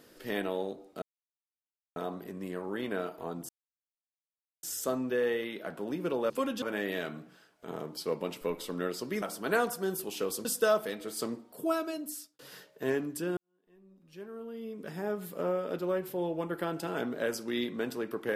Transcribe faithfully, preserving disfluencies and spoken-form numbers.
panel um, in the arena on Sunday, I believe at eleven, footage at eleven a.m. Um, so a bunch of folks from Nerdist will be there. We'll have some announcements, we'll show some stuff, answer some comments, and, uh, and generally have uh, a delightful WonderCon time as we mentally prepare